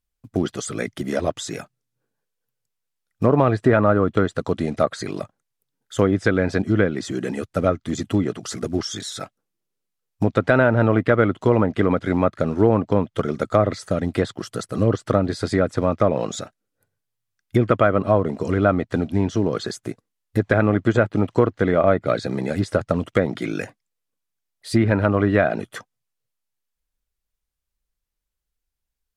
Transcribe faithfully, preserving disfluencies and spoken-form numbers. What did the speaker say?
puistossa leikkiviä lapsia. Normaalisti hän ajoi töistä kotiin taksilla. Soi itselleen sen ylellisyyden, jotta välttyisi tuijotuksilta bussissa. Mutta tänään hän oli kävellyt kolmen kilometrin matkan Roon konttorilta Karlstadin keskustasta Norrstrandissa sijaitsevaan taloonsa. Iltapäivän aurinko oli lämmittänyt niin suloisesti, että hän oli pysähtynyt korttelia aikaisemmin ja istahtanut penkille. Siihen hän oli jäänyt.